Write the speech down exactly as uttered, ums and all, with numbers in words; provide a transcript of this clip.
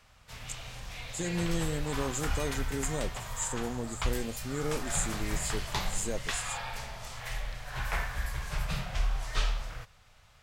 Тем не менее, мы должны также признать, что во многих районах мира усиливается предвзятость.